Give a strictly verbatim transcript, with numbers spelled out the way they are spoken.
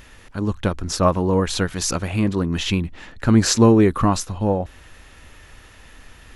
I looked up and saw the lower surface of a handling machine coming slowly across the hole.